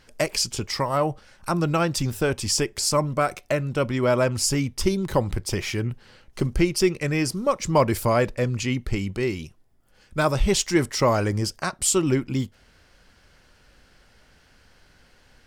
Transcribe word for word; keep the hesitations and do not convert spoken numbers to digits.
Exeter Trial, and the nineteen thirty-six Sunback N W L M C team competition, competing in his much modified M G P B. Now, the history of trialling is absolutely